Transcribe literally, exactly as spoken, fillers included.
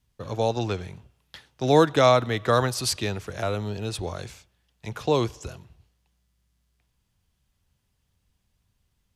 of all the living. The Lord God made garments of skin for Adam and his wife and clothed them.